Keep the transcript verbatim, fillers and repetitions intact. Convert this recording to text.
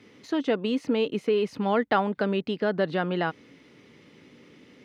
انیس سو چوبیس میں اسے اسمال ٹاؤن کمیٹی کا درجہ ملا۔